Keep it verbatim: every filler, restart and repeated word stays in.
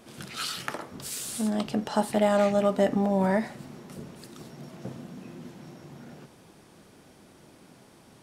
And I can puff it out a little bit more.